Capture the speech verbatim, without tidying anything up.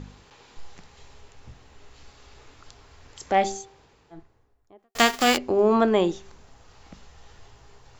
Спасибо. Это такой умный.